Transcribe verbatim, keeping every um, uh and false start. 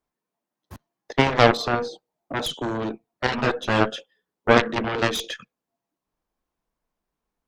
Three houses, a school, and a church were demolished.